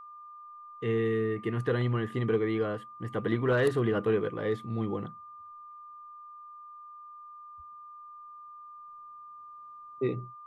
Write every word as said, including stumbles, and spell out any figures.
eh, que no esté ahora mismo en el cine, pero que digas, esta película es obligatorio verla, es muy buena. Sí.